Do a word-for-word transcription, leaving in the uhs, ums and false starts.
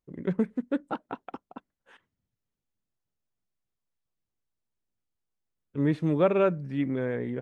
مش مجرد ي-